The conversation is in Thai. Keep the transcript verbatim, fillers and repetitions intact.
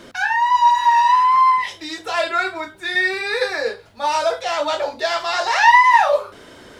ดีใจด้วยบุญจีมาแล้วแกวันของแกมาแล้ว